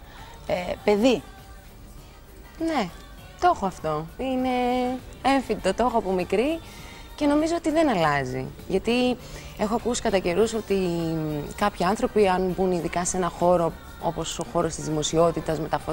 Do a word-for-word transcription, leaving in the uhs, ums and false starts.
Ε, παιδί. Ναι, το έχω αυτό. Είναι έμφυτο, το έχω από μικρή και νομίζω ότι δεν αλλάζει. Γιατί έχω ακούσει κατά καιρούς ότι κάποιοι άνθρωποι, αν μπουν ειδικά σε ένα χώρο όπως ο χώρος της δημοσιότητας, με τα